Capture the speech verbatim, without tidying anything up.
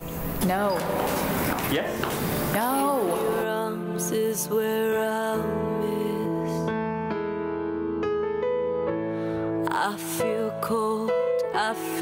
No. Yes? No. Your arms is where I'll miss. I feel cold. I feel